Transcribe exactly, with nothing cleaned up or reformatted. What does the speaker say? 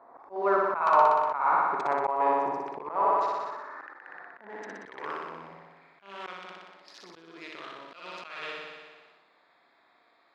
Polar Pal pack, which I wanted since it came out. And it's adorable. Um, absolutely adorable. Double-sided.